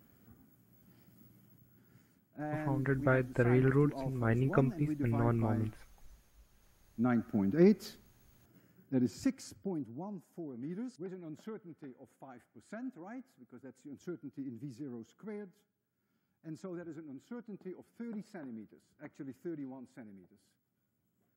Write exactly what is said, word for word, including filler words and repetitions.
Founded by the railroads and mining companies and non-Mormons. nine point eight. That is six point one four meters with an uncertainty of five percent, right? Because that's the uncertainty in V zero squared. And so that is an uncertainty of thirty centimeters, actually thirty-one centimeters.